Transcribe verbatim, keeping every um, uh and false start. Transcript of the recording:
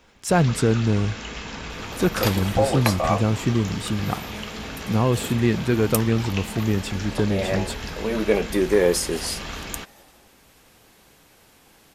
战争呢，这可能不是你平常训练女性脑，然后训练这个当中什么负面情绪、正面情绪。We were gonna do this is